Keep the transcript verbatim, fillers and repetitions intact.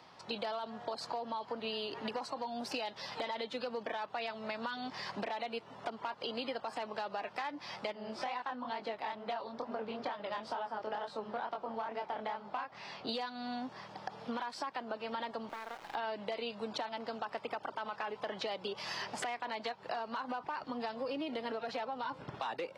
di dalam posko maupun di di posko pengungsian, dan ada juga beberapa yang memang berada di tempat ini, di tempat saya menggambarkan, dan saya akan mengajak Anda untuk berbincang dengan salah satu narasumber ataupun warga terdampak yang merasakan bagaimana gempar uh, dari guncangan gempa ketika pertama kali terjadi. Saya akan ajak, uh, maaf Bapak mengganggu, ini dengan Bapak siapa, maaf? Pak Ade.